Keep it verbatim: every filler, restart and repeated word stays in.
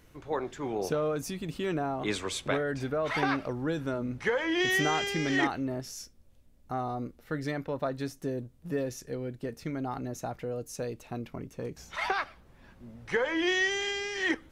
important tool. So as you can hear now, is respect. We're developing a rhythm. It's not too monotonous. Um, for example, if I just did this, it would get too monotonous after, let's say, ten, twenty takes. Gay!